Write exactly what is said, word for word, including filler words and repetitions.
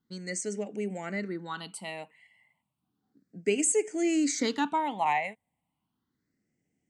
I mean, this was what we wanted. We wanted to basically shake up our lives.